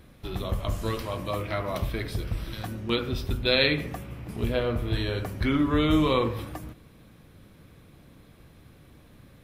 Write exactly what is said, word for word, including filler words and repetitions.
I, I broke my boat, how do I fix it? And with us today, we have the uh, guru of